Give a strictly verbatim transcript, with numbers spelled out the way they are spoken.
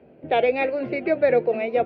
Estaré en algún sitio, pero con ella